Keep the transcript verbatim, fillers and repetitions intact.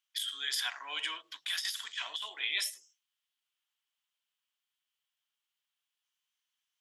su desarrollo. ¿Tú qué has escuchado sobre esto?